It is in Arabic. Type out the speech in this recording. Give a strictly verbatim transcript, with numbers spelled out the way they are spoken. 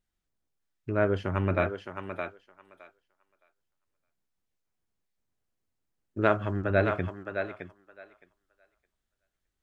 لا يا باشا، محمد لا يا عادل. باشا، محمد عادل. لا، محمد علي لا، كده. محمد علي كده.